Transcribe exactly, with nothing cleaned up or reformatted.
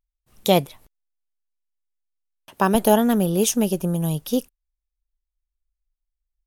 Κέντρα. Πάμε τώρα να μιλήσουμε για τη μινωική